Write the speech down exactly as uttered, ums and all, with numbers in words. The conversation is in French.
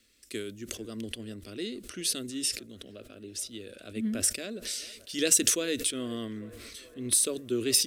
du programme dont on vient de parler, plus un disque dont on va parler aussi avec mmh. Pascal, qui là cette fois est un, une sorte de récit